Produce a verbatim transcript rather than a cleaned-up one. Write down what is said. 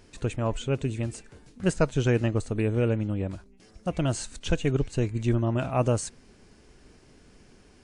to śmiało przyleczyć, więc wystarczy, że jednego sobie wyeliminujemy. Natomiast w trzeciej grupce, jak widzimy, mamy Adas